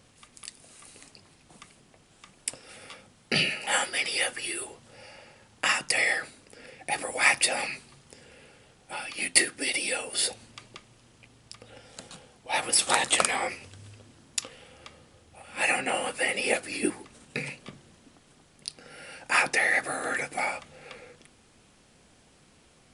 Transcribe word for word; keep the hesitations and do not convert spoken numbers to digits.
How many of you out there ever watch um, uh, YouTube videos? Well, I was watching um, I don't know if any of you out there ever heard of uh,